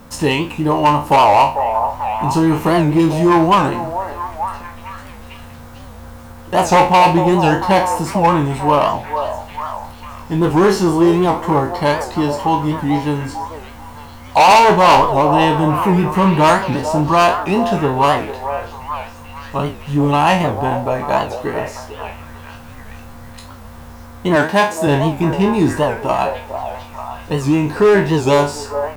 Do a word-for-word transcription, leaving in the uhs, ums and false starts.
stink, you don't want to fall, and so your friend gives you a warning. That's how Paul begins our text this morning as well. In the verses leading up to our text, he has told the Ephesians all about how they have been freed from darkness and brought into the light, like you and I have been by God's grace. In our text then, he continues that thought as he encourages us